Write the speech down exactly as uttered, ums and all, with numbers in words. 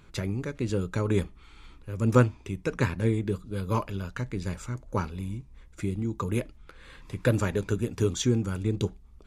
tránh các cái giờ cao điểm, vân vân. Thì tất cả đây được gọi là các cái giải pháp quản lý phía nhu cầu điện thì cần phải được thực hiện thường xuyên và liên tục.